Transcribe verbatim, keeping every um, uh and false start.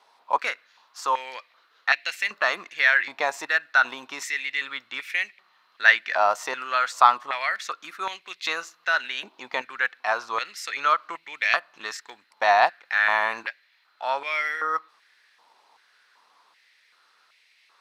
Okay, so at the same time here you can see that the link is a little bit different, like uh, cellular sunflower. So if you want to change the link, you can do that as well. So in order to do that, let's go back, and our